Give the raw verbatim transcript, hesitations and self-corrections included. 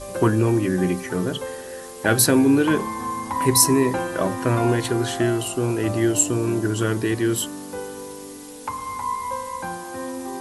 polinom gibi birikiyorlar. Ya sen bunları hepsini alttan almaya çalışıyorsun, ediyorsun, göz ardı ediyorsun.